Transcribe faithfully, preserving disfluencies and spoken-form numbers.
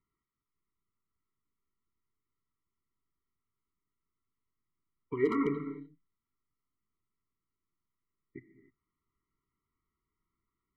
Oi?